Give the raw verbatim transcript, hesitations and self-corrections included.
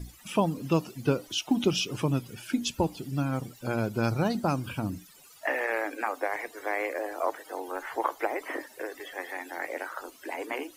van dat de scooters van het fietspad naar uh, de rijbaan gaan? Uh, nou, daar hebben wij uh, altijd al uh, voor gepleit. Uh, dus wij zijn daar erg uh, blij mee.